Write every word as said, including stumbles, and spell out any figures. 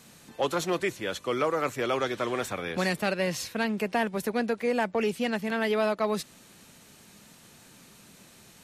Otras noticias con Laura García. Laura, ¿qué tal? Buenas tardes. Buenas tardes, Fran, ¿qué tal? Pues te cuento que la Policía Nacional ha llevado a cabo